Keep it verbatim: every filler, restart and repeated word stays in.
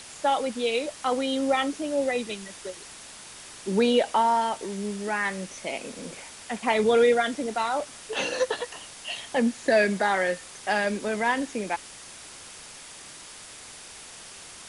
start with you. Are we ranting or raving this week? We are ranting. Okay, what are we ranting about? I'm so embarrassed. Um, we're ranting about